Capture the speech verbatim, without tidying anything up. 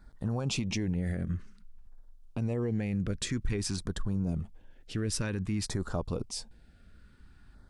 And when she drew near him, and there remained but two paces between them, he recited these two couplets.